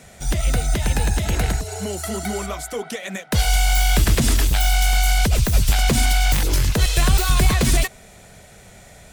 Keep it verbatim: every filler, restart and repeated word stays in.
More food, more love, still getting it.